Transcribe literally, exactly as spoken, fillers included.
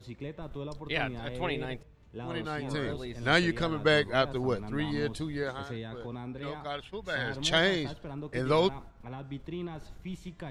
Yeah, twenty nineteen. twenty nineteen. And now you're coming back after what? Three year, two year high. You know, college football has changed. And those